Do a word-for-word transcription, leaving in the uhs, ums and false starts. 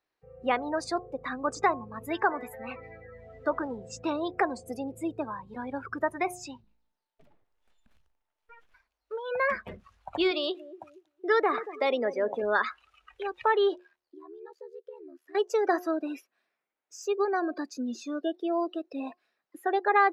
闇の書って単語自体もまずいかもですね。特に四天一家の出自についてはいろいろ複雑ですし。みんな、ユリ、どうだ二人の状況は。やっぱり闇の書事件の最中だそうです。シグナムたちに襲撃を受けて、それから